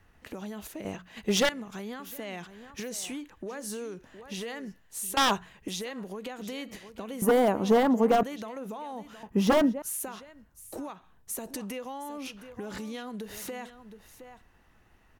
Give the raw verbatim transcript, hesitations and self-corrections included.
Le rien faire. J'aime rien faire. Je suis oiseux. J'aime ça. J'aime regarder dans les airs. J'aime regarder dans le vent. J'aime ça. Quoi ? Ça te dérange le rien de faire ?